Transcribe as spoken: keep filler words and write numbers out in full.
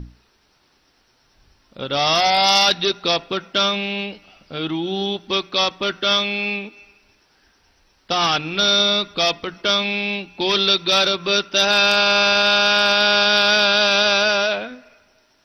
राज कपटं रूप कपटं धन कपटं कुल गर्भ तै